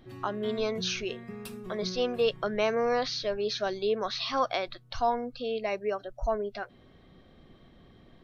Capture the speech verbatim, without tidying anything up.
Armenian strain. On the same day, a memorial service for Lim was held at the Tongte Library of the Kuomintang.